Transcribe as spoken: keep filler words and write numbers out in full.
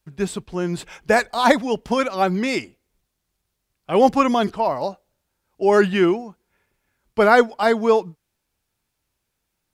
disciplines that I will put on me. I won't put them on Carl or you, but I, I will